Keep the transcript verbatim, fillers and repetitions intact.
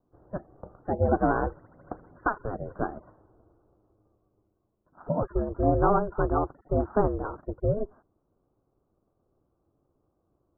Kaikilla kelas. Very good. Fortunately, no one forgot their friend after tea.